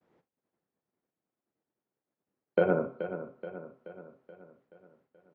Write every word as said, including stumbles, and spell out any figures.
Aham, aham, aham, aham, aham, aham, aham.